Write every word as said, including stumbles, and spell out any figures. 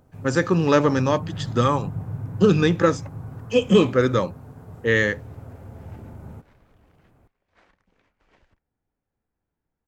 Mas é que eu não levo a menor aptidão, nem para. Perdão. É,